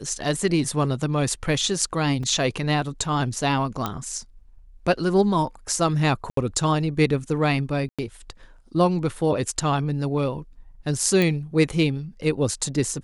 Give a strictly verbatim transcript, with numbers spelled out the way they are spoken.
as it is one of the most precious grains shaken out of time's hourglass. But little Mock somehow caught a tiny bit of the rainbow gift long before its time in the world, and soon with him it was to disappear.